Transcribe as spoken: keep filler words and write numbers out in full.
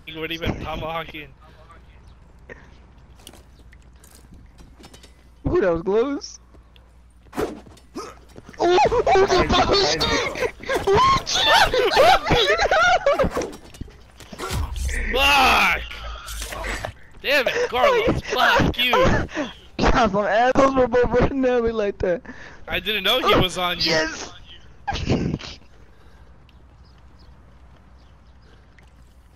You've already been tomahawking. Ooh, that was close. Oh, oh, the Fuck! Damn it, Carlos, fuck you! God, some assholes were both running at me like that. I didn't know he was on you. Yes!